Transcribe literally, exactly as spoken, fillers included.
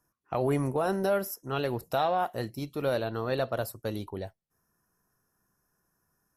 A Wim Wenders no le gustaba el título de la novela para su película.